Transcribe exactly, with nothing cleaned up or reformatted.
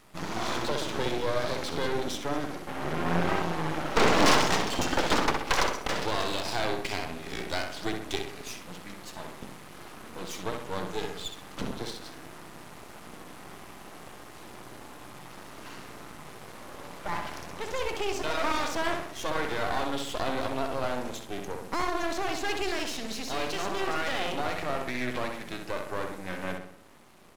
Supposed to be uh, experienced drone. Well, how can you? That's ridiculous. It must be tight. Well, it's right like this. Just. Right. Just leave the keys in the car, sir. Sorry, dear. I'm, a, I'm not allowing this to be brought. Oh, no, sorry. It's regulations. You see, just new today. My car be used like you did that driving there now.